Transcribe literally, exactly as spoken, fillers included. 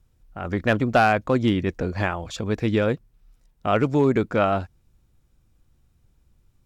À, Việt Nam chúng ta có gì để tự hào so với thế giới? À, rất vui được uh,